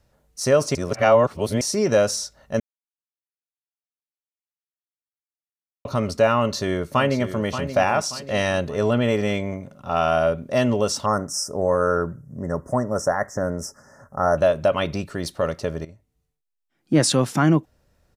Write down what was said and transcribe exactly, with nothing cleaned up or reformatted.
Sales team hour will see this, and it comes down to finding to information finding fast finding and information. eliminating uh, endless hunts or you know pointless actions uh, that that might decrease productivity. Yeah. So a final